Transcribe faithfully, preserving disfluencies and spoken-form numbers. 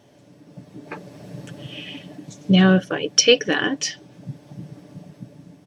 Now if I take that